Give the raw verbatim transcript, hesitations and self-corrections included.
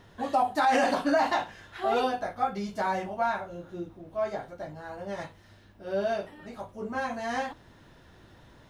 กูตกใจเลยตอนแรกเออแต่ก็ดีใจเพราะว่าเออคือกูก็อยากจะแต่งงานแล้วไงเออนี่ขอบคุณมากนะ